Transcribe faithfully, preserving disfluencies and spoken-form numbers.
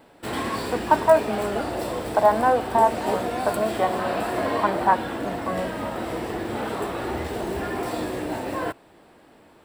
You contacted me, but I'm not required to submit your name and contact information.